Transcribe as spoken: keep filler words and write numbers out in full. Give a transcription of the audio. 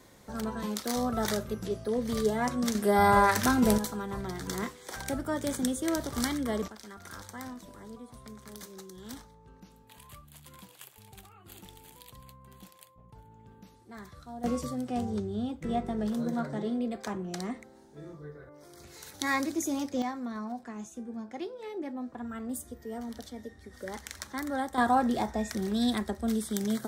Makanya itu double tip itu biar nggak bang bengkel kemana-mana. Tapi kalau Tia sendiri sih waktu kemarin nggak dipakai apa-apa, langsung aja disusun kayak gini. Nah kalau udah disusun kayak gini, Tia tambahin bunga kering di depannya. Nah lanjut di sini Tia mau kasih bunga keringnya biar mempermanis gitu ya, mempercantik juga. Kan boleh taruh di atas sini ataupun di sini.